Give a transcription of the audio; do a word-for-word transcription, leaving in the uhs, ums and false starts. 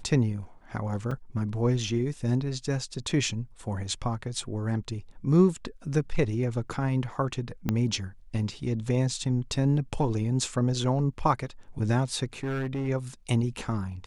continue. However, my boy's youth and his destitution, for his pockets were empty, moved the pity of a kind-hearted major, and he advanced him ten napoleons from his own pocket without security of any kind.